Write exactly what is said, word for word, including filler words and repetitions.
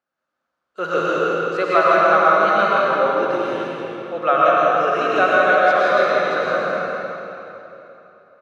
ओहो, जेब्ला नों आबादनि आबादाव गोदोयो, अब्ला नों बोरै गारनाय सामलायनाय जागोन?